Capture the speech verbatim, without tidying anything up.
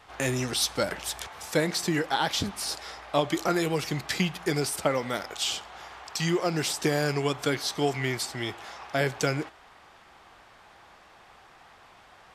any respect. Thanks to your actions, I'll be unable to compete in this title match. Do you understand what this gold means to me? I have done